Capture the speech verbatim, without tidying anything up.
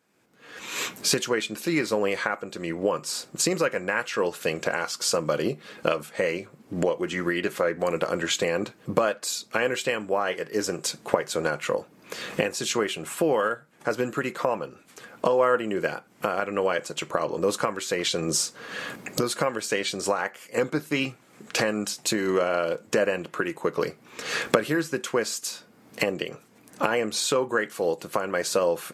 Situation three has only happened to me once. It seems like a natural thing to ask somebody of, hey, what would you read if I wanted to understand? But I understand why it isn't quite so natural. And situation four has been pretty common. Oh, I already knew that. Uh, I don't know why it's such a problem. Those conversations, those conversations lack empathy, tend to uh, dead end pretty quickly. But here's the twist ending. I am so grateful to find myself